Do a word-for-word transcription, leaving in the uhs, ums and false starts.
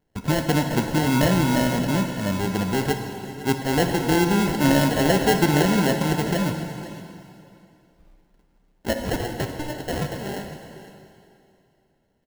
Happening between men and men, and we're going to break it with Alessa Davies and Alessa demanding that you defend.